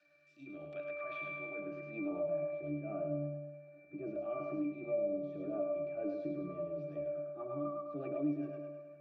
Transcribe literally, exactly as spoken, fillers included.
evil, but the question is, what would this evil have actually done? Because honestly, the evil only showed up because Superman was there. Uh-huh. So like all these guys